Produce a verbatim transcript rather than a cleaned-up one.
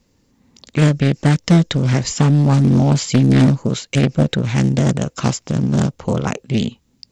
It will be better to have someone more senior who's able to handle the customer politely.